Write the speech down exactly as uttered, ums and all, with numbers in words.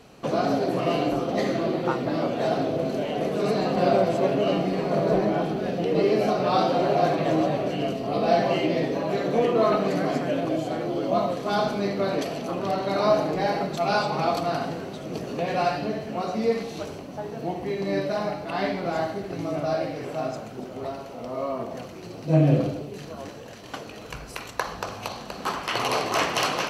खराब भावना गोपनीयता कायम राखी ईमानदारी के साथ पूरा धन्यवाद।